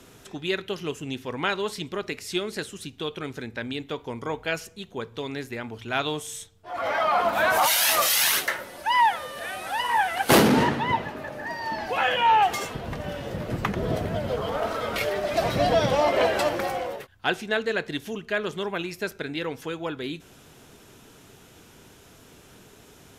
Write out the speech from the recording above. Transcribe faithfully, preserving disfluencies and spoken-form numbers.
Cubiertos los uniformados, sin protección se suscitó otro enfrentamiento con rocas y cuetones de ambos lados. Al final de la trifulca, los normalistas prendieron fuego al vehículo.